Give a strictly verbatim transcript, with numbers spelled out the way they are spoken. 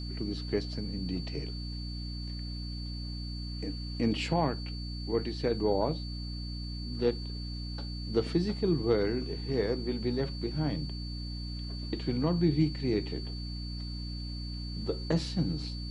to this question in detail. In, in short, what he said was that the physical world here will be left behind. It will not be recreated. The essence